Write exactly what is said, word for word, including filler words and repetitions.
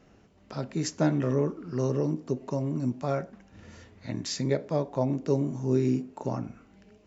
Pakistan Road Lorong Tukang Empat and Singapore Kwangtung Hui Kuan